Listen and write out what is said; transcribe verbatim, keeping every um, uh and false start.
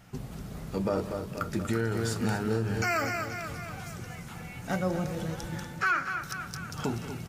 About the girls not living. I know what they like. Who?